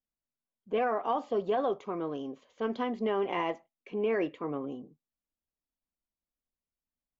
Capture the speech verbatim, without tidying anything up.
There are also yellow tourmalines, sometimes known as canary tourmaline.